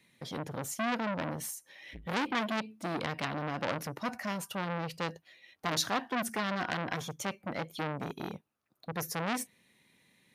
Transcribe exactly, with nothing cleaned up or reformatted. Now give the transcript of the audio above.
euch interessieren, wenn es Redner gibt, die ihr gerne mal bei uns im Podcast holen möchtet, dann schreibt uns gerne an architekten at jung punkt de. Und bis zum nächsten Mal.